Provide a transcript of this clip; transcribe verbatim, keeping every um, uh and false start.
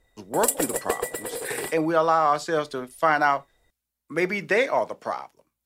work through the problems, and we allow ourselves to find out maybe they are the problem.